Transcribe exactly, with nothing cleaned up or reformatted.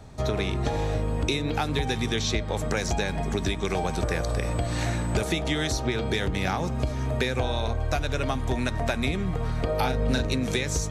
in under the leadership of President Rodrigo Roa Duterte. The figures will bear me out, pero talaga naman pong nagtanim at nag-invest